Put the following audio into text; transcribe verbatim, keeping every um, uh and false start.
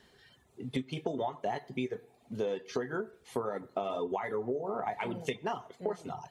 Do people want that to be the, the trigger for a, a wider war? I, I would think not. Of course not.